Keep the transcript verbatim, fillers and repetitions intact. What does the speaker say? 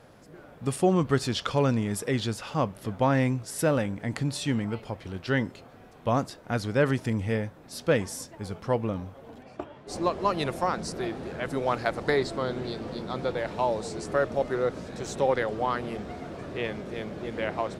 The former British colony is Asia's hub for buying, selling and consuming the popular drink. But, as with everything here, space is a problem. It's not, not in France. They, everyone have a basement in, in under their house. It's very popular to store their wine in, in, in, in their house.